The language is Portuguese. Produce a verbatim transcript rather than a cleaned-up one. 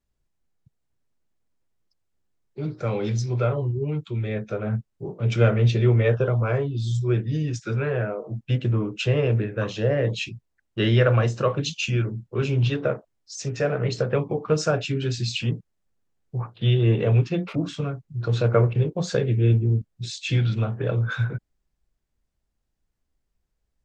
Então, eles mudaram muito o meta, né? O- Antigamente ali o meta era mais os duelistas, né? O pique do Chamber, da Jett, e aí era mais troca de tiro. Hoje em dia tá, sinceramente, tá até um pouco cansativo de assistir, porque é muito recurso, né? Então você acaba que nem consegue ver ali os tiros na tela.